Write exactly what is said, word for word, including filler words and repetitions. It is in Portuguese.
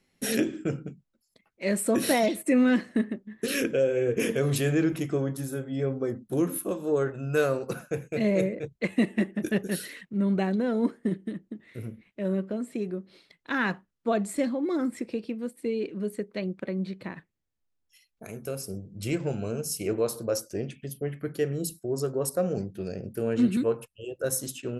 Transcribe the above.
Eu sou péssima. É, é um gênero que, como diz a minha mãe, por favor, não. É. Não dá, não. Eu não consigo. Ah, pode ser romance. O que que você você tem para indicar? Ah, então, assim, de romance eu gosto bastante, principalmente porque a minha esposa gosta muito, né? Então a gente Uhum. volta e meia tá assistindo